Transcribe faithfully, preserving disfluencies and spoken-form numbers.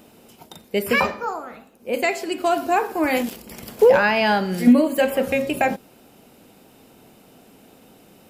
This is popcorn. It's actually called popcorn. I um removed up to fifty-five.